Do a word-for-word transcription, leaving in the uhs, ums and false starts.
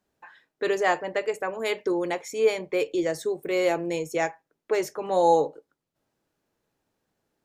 pero se da cuenta que esta mujer tuvo un accidente y ella sufre de amnesia, pues como